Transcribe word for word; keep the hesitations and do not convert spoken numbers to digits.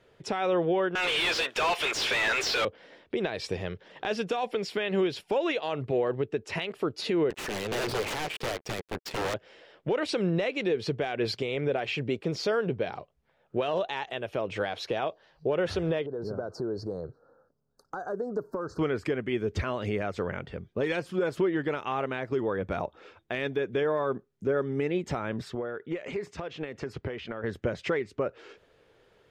Tyler Ward. He is a Dolphins fan, so be nice to him. As a Dolphins fan who is fully on board with the Tank for Tua train, that is a hashtag Tank for Tua, what are some negatives about his game that I should be concerned about? Well, at N F L Draft Scout, what are some negatives yeah. about Tua's game? I think the first one is going to be the talent he has around him. Like that's that's what you're going to automatically worry about. And that there are there are many times where yeah, his touch and anticipation are his best traits, but